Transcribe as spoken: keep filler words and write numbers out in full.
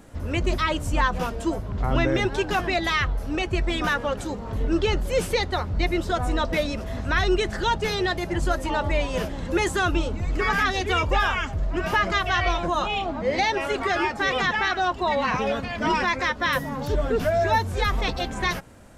Mettez Haïti avant tout. Moi-même qui campé là, mettez pays avant tout. J'ai dix-sept ans depuis que je suis sorti dans le pays. J'ai trente et un ans depuis que je suis sorti dans le pays. Mes amis, nous ne pouvons pas arrêter encore. Nous ne sommes pas capables encore. L'aime dit que nous ne sommes pas capables encore. Nous ne sommes pas capables. Je dis à faire exact.